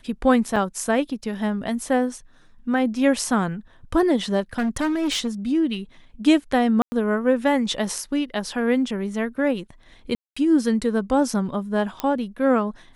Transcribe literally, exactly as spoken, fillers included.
He points out Psyche to him and says, "My dear son, punish that contumacious beauty. Give thy mother a revenge as sweet as her injuries are great. Infuse into the bosom of that haughty girl